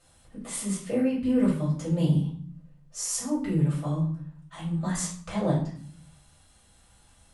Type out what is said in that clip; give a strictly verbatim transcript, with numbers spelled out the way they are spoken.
This is very beautiful to me. So beautiful, I must tell it.